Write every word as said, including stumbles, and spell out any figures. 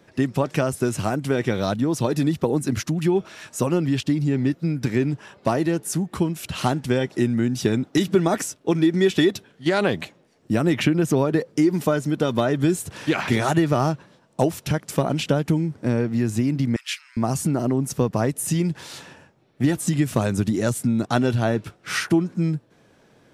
dem Podcast des Handwerkerradios. Heute nicht bei uns im Studio, sondern wir stehen hier mittendrin bei der Zukunft Handwerk in München. Ich bin Max und neben mir steht Jannik. Jannik, schön, dass du heute ebenfalls mit dabei bist. Ja. Gerade war Auftaktveranstaltung. Wir sehen die Menschenmassen an uns vorbeiziehen. Wie hat es dir gefallen, so die ersten anderthalb Stunden?